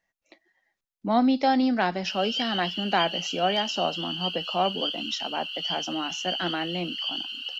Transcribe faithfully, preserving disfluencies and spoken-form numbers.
ما می‌دانیم روش‌هایی که هم‌اکنون در بسیاری از سازمان‌ها به کار برده می‌شود به طرز مؤثر عمل نمی‌کنند.